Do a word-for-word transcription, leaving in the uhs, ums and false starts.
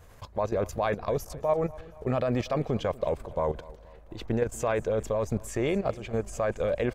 quasi als Wein auszubauen und hat dann die Stammkundschaft aufgebaut. Ich bin jetzt seit äh, zweitausendzehn, also schon jetzt seit äh, elf